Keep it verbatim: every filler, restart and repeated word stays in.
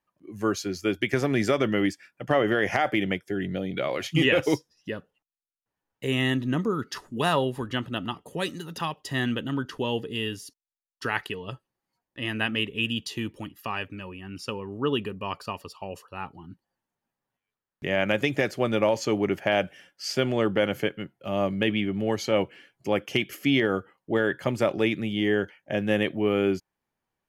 versus this, because some of these other movies are probably very happy to make thirty million dollars. Yes. Know? Yep. And number twelve, we're jumping up not quite into the top ten, but number twelve is Dracula. And that made eighty-two point five million. So a really good box office haul for that one. Yeah, and I think that's one that also would have had similar benefit, uh, maybe even more so, like Cape Fear, where it comes out late in the year, and then it was